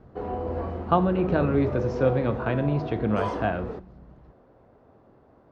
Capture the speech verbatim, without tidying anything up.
How many calories does a serving of Hainanese chicken rice have?